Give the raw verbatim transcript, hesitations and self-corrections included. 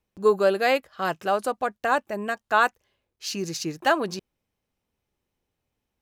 गोगलगायेक हात लावचो पडटा तेन्ना कात शिरशिरता म्हजी.